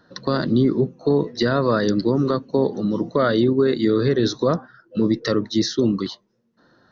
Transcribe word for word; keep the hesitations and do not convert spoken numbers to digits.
ni uko byabaye ngombwa ko umurwayi we yoherezwa mu bitaro byisumbuye